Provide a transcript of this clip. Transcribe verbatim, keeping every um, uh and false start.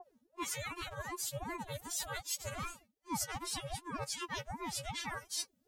Is there anyone else you want me to switch to? This episode is brought to you by Bruce Insurance.